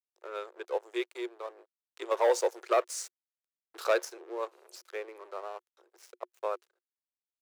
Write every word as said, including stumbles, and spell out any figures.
äh, mit auf den Weg geben. Dann gehen wir raus auf den Platz. Um dreizehn Uhr das Training und danach ist Abfahrt.